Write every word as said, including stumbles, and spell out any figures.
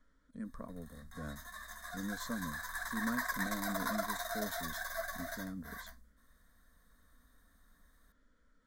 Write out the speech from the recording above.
improbable that, in the summer, he might command the English forces in Flanders.